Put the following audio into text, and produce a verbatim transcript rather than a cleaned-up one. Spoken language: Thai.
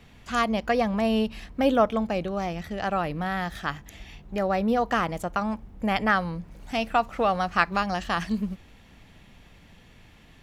ชาติเนี่ยก็ยังไม่ไม่ลดลงไปด้วยก็คืออร่อยมากค่ะเดี๋ยวไว้มีโอกาสเนี่ยจะต้องแนะนำให้ครอบครัวมาพักบ้างแล้วค่ะ